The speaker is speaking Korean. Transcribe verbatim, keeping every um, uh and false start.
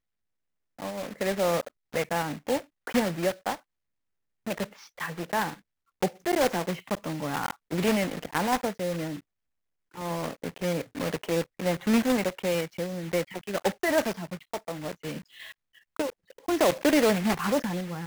어 그래서 내가 안고 그냥 누웠다? 그러니까 지 자기가 엎드려 자고 싶었던 거야. 우리는 이렇게 안아서 재우면 어 이렇게 뭐 이렇게 그냥 둥둥 이렇게 재우는데 자기가 엎드려서 자고 싶었던 거지. 그 혼자 엎드리더니 그냥 바로 자는 거야.